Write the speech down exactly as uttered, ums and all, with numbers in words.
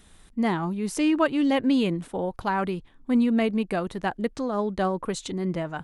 Now you see what you let me in for, Cloudy, when you made me go to that little old dull Christian Endeavour.